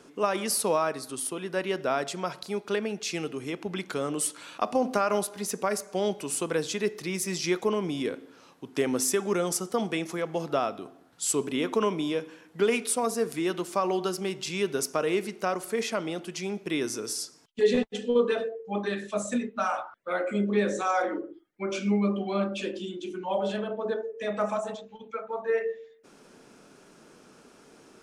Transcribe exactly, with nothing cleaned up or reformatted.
Laís Soares, do Solidariedade, e Marquinho Clementino, do Republicanos, apontaram os principais pontos sobre as diretrizes de economia. O tema segurança também foi abordado. Sobre economia, Gleidson Azevedo falou das medidas para evitar o fechamento de empresas. Que a gente poder, poder facilitar para que o empresário continue atuante aqui em Divinópolis, a gente vai poder tentar fazer de tudo para poder